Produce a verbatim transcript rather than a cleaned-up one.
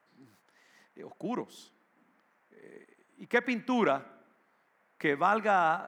eh, oscuros. Eh, ¿Y qué pintura que valga